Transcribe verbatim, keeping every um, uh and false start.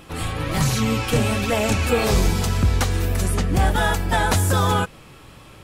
Now she can't let go, 'cause it never felt so